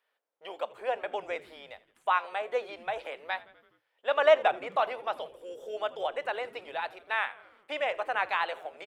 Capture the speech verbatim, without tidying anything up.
อยู่กับเพื่อนไหมบนเวทีเนี่ยฟังไหมได้ยินไหมเห็นไหมแล้วมาเล่นแบบนี้ตอนที่คุณมาส่งครูครูมาตรวจได้จะเล่นจริงอยู่แล้วอาทิตย์หน้าพี่ไม่เห็นพัฒนาการเลยของ